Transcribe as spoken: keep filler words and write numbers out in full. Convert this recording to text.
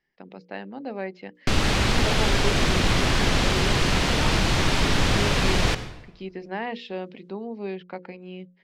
Там поставим, ну давайте. Какие ты знаешь, э, придумываешь, как они